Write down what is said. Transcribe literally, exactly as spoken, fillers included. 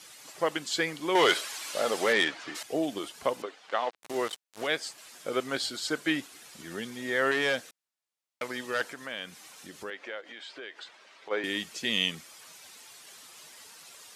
Club in Saint Louis. By the way, it's the oldest public golf course west of the Mississippi. You're in the area, I highly recommend you break out your sticks, play eighteen.